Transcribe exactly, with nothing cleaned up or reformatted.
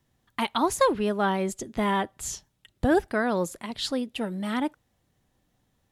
I also realized that both girls actually dramatically